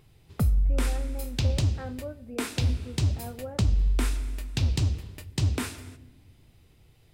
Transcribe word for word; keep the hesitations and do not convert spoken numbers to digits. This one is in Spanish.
Finalmente, ambos vierten sus aguas